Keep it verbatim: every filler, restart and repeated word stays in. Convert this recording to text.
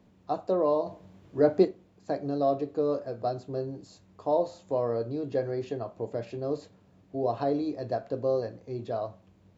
After all, rapid technological advancements calls for a new generation of professionals who are highly adaptable and agile